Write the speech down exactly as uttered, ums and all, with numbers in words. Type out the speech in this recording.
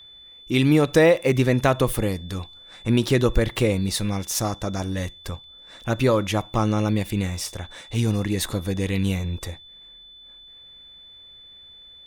Il mio tè è diventato freddo e mi chiedo perché mi sono alzata dal letto. La pioggia appanna alla mia finestra e io non riesco a vedere niente.